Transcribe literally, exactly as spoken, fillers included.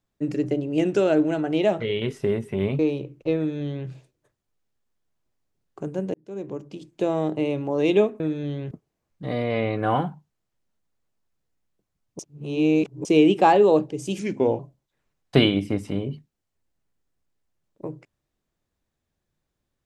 entretenimiento de alguna manera. Sí, sí, Ok, sí. em, cantante, actor, deportista, eh, modelo. em, Eh, no, eh, ¿se dedica a algo específico? sí, sí, sí. Ok,